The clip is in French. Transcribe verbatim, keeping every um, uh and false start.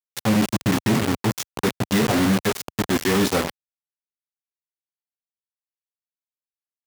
Son étude de bourse pour étudier à l'université de Jérusalem.